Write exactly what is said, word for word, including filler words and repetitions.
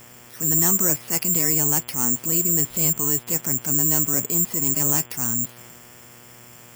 when the number of secondary electrons leaving the sample is different from the number of incident electrons.